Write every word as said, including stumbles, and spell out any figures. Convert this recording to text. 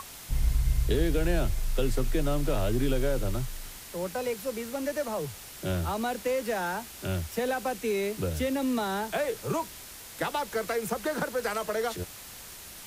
ए गणिया, कल सबके नाम का हाजिरी लगाया था ना? टोटल एक सौ बीस बंदे थे भाऊ। अमर तेजा, छेलापति, चिन्नम्मा। रुक, क्या बात करता है? इन सबके घर पे जाना पड़ेगा?